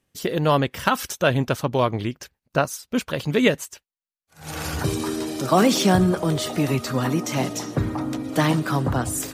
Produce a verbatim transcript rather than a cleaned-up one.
Welche enorme Kraft dahinter verborgen liegt, das besprechen wir jetzt. Räuchern und Spiritualität. Dein Kompass